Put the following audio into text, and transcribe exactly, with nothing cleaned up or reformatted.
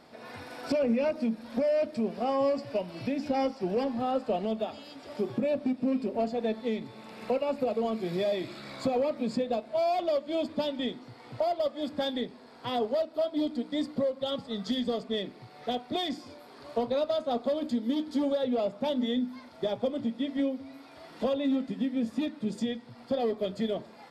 So he had to go to house, from this house to one house to another, to pray people to usher them in. Others I don't want to hear it. So I want to say that all of you standing, all of you standing, I welcome you to these programs in Jesus' name. That please, organizers are coming to meet you where you are standing. They are coming to give you, calling you to give you seat to seat, so that we continue.